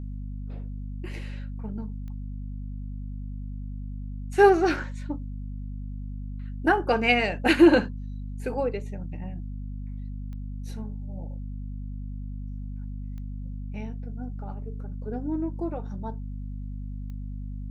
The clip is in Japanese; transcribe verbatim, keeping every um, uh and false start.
この、そうそうそう。なんかね、すごいですよね。そう。えーあとなんかあるかな。子供の頃ハマっ